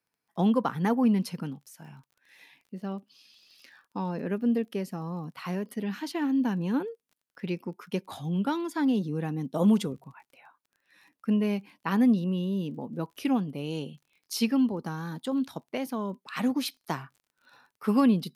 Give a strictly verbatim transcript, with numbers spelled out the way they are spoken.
언급 안 하고 있는 책은 없어요. 그래서 어 여러분들께서 다이어트를 하셔야 한다면 그리고 그게 건강상의 이유라면 너무 좋을 것 같아요. 근데 나는 이미 뭐 몇 킬로인데 지금보다 좀 더 빼서 마르고 싶다. 그건 인제